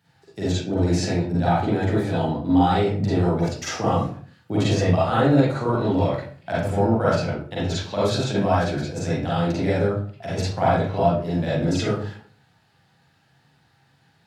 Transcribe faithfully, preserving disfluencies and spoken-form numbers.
is releasing the documentary film My Dinner with Trump, which is a behind-the-curtain look at the former president and his closest advisors as they dine together at his private club in Bedminster.